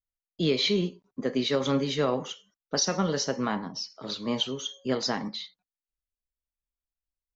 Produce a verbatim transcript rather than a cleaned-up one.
I així, de dijous en dijous, passaven les setmanes, els mesos i els anys.